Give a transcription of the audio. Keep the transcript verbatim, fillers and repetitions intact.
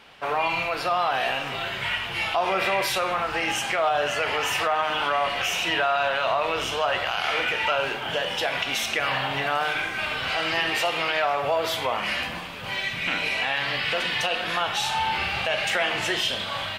Wrong was I, and I was also one of these guys that was throwing rocks, you know. I was like, oh, look at the, that junkie scum, you know. And then suddenly I was one. And it doesn't take much, that transition.